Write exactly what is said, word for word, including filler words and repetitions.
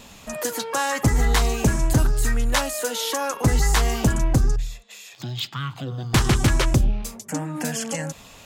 Tot de buiten de lane. Talk to me nice, what shot we're saying. Don't speak on my name. Don't touch skin.